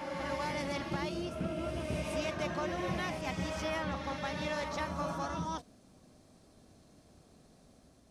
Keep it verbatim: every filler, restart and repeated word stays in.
lugares del país, siete columnas, y aquí llegan los compañeros de Chaco Formosa.